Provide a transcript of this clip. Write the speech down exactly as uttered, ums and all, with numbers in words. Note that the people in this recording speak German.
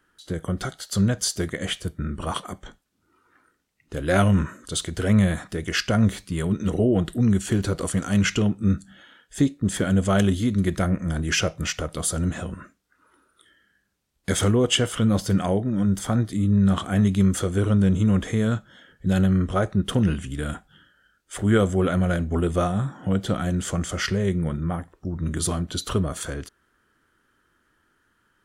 Der Kontakt zum Netz der Geächteten brach ab. Der Lärm, das Gedränge, der Gestank, die hier unten roh und ungefiltert auf ihn einstürmten, fegten für eine Weile jeden Gedanken an die Schattenstadt aus seinem Hirn. Er verlor Cheflin aus den Augen und fand ihn nach einigem verwirrenden Hin und Her in einem breiten Tunnel wieder, früher wohl einmal ein Boulevard, heute ein von Verschlägen und Marktbuden gesäumtes Trümmerfeld.